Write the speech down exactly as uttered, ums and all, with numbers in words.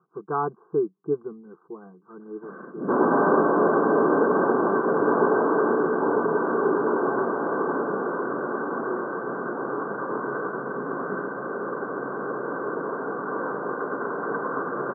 For God's sake, give them their flag, our neighbor.